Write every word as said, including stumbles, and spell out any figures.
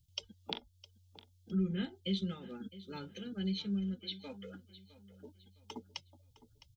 L'una és nova, l'altra va néixer en el mateix poble.